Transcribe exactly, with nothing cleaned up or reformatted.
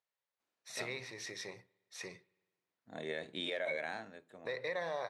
Sí, sí, sí, sí, sí. Ah, ya. Y era grande, como... Eh, Era,